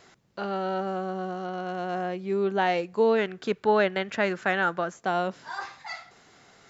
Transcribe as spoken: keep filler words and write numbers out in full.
uh you like go and kaypoh and then try to find out about stuff